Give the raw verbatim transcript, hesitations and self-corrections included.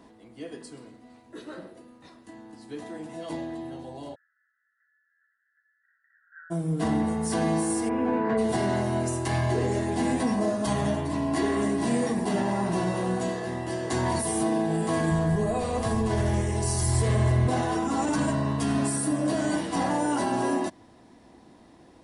and give it to Him. It's victory in Him and Him alone. I love to see your face, where you are, where you are. I see you always, so my heart, so my heart.